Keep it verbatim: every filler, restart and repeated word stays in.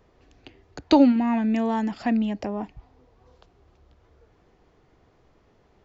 кто мама милана хаметова